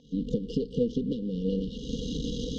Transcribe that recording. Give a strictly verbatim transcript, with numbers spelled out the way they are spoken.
ผมเคยคิดแบบนั้นเลยนะ